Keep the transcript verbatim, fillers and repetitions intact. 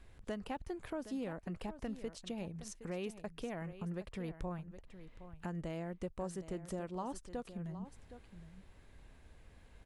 Then Captain Crozier and Captain Fitzjames raised a cairn on Victory Point, and there deposited their last document.